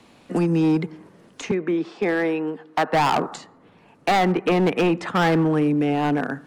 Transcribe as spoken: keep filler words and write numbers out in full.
we need to be hearing about, and in a timely manner.